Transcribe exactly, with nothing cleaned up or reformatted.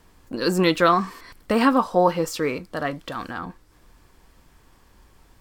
It was neutral. They have a whole history that I don't know.